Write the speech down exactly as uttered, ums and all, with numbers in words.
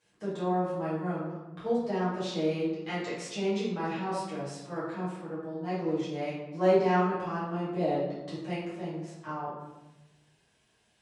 the door of my room, pulled down the shade, and exchanging my house dress for a comfortable negligee, lay down upon my bed to think things out.